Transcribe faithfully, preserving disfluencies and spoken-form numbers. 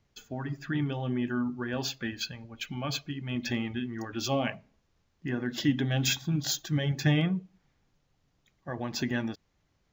forty-three millimeter rail spacing, which must be maintained in your design. The other key dimensions to maintain are once again the